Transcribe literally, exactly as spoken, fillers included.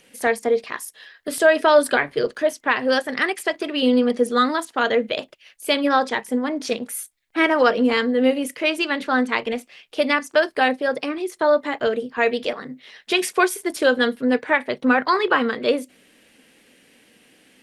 star-studded cast. The story follows Garfield, Chris Pratt, who has an unexpected reunion with his long-lost father, Vic. Samuel L. Jackson won Jinx. Hannah Waddingham, the movie's crazy vengeful antagonist, kidnaps both Garfield and his fellow pet Odie, Harvey Gillen. Jinx forces the two of them from their perfect, marred only by Mondays,